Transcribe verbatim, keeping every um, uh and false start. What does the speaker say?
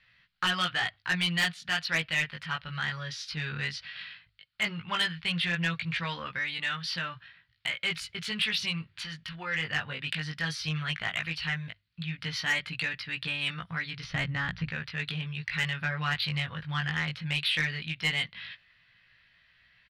I love that. I mean, that's that's right there at the top of my list too. Is and one of the things you have no control over, you know. So it's it's interesting to to word it that way, because it does seem like that every time you decide to go to a game or you decide not to go to a game, you kind of are watching it with one eye to make sure that you didn't